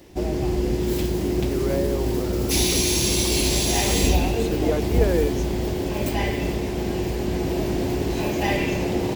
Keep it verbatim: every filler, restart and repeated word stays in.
Derail. Uh, so the idea is